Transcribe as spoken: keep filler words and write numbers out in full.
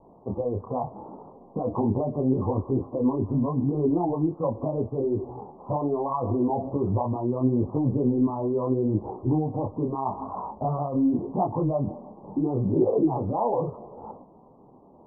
Tedesca sa kompletan njihov sistem. Oni su bili mnogo više opterećeni sa onim lažnim optužbama i onim suđenjima i onim glupostima. Um, tako da, na, nažalost,